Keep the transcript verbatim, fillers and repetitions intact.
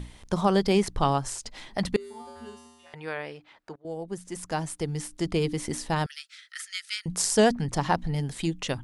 The holidays passed, and before the close of January, the war was discussed in Mister Davis's family as an event certain to happen in the future.